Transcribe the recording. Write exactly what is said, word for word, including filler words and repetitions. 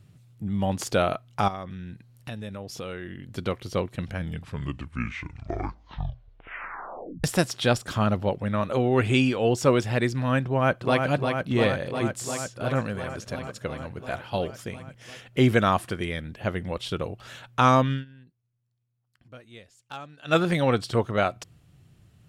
monster, um, and then also the Doctor's old companion from the Division. Like, I guess that's just kind of what went on. Or he also has had his mind wiped. Like, I'd like, yeah, it's, I don't really understand what's going on with that whole thing, even after the end, having watched it all. Um, but yes, um, another thing I wanted to talk about